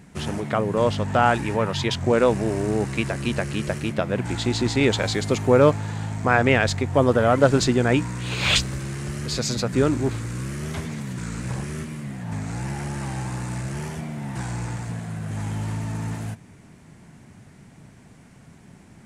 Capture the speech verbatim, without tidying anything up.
no sé, muy caluroso, tal, y bueno, si es cuero, uh, quita, quita, quita, quita, derpi, sí, sí, sí, o sea, si esto es cuero, madre mía, es que cuando te levantas del sillón ahí, esa sensación, uff.